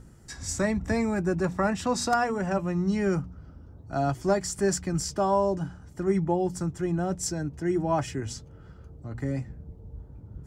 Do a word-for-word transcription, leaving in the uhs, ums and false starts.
Same thing with the differential side. We have a new uh, flex disc installed, three bolts and three nuts and three washers. Okay.